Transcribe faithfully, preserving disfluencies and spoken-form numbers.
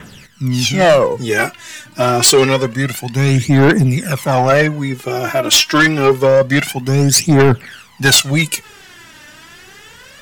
Mm-hmm. So yeah, uh, so another beautiful day here in the F L A. We've uh, had a string of uh, beautiful days here this week.